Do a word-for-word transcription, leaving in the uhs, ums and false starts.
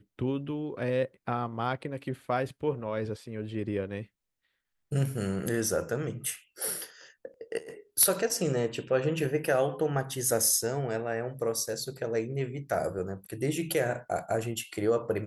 tudo é a máquina que faz por nós, assim, eu diria, né? Uhum, exatamente. Só que assim, né, tipo, a gente vê que a automatização, ela é um processo que ela é inevitável, né? Porque desde que a, a, a gente criou a, prim-